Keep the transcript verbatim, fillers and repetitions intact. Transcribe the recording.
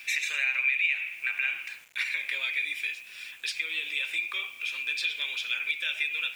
¿Es eso de aromería? ¿Una planta? ¿Qué va? ¿Qué dices? Es que hoy el día cinco los ondenses vamos a la ermita haciendo una